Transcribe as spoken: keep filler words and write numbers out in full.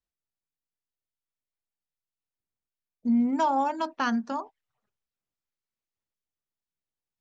No, no tanto.